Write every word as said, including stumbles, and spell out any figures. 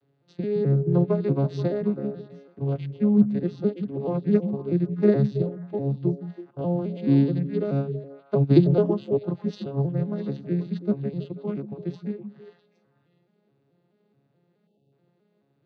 Se não vai levar a sério, né? Eu acho que o interessante do hobby é quando ele cresce a um ponto aonde ele vira, talvez não a sua profissão, né? Mas às vezes também isso pode acontecer.